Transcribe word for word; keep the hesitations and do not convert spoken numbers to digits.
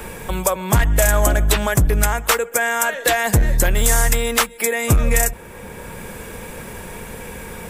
நம்ப மாட்டேன் உனக்கு மட்டும் நான் கொடுப்பேன் ஆட்ட தனியா நீ நிக்கிற இங்க